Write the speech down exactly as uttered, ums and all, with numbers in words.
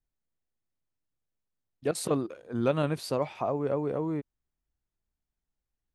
يصل اللي انا نفسي اروحها قوي قوي قوي.